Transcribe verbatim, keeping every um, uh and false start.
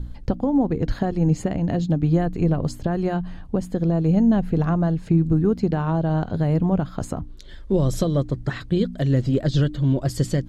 تقوم بإدخال نساء أجنبيات إلى أستراليا واستغلالهن في العمل في بيوت دعارة غير مرخصة. وسلط التحقيق الذي أجرته مؤسسات